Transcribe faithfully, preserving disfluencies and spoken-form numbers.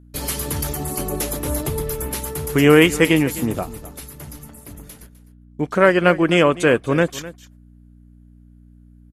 브이오에이 세계뉴스입니다. 우크라이나군이 어제 도네츠크